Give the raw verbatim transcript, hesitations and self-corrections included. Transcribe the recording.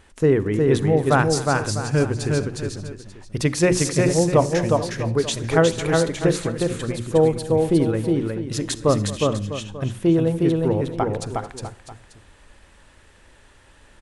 Theory, Theory is more vast, vast than interpretism. It exists, it exists in all doctrines, doctrine in which the characteristic difference, difference between thought and feeling, feeling is expunged, expunged and feeling, and feeling is brought back to back to.